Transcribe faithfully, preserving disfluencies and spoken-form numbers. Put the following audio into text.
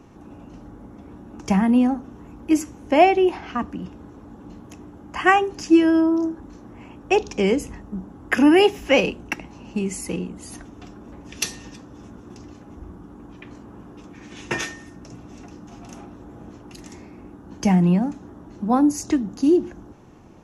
Daniel is very happy. Thank you. It is graphic, he says. Daniel wants to give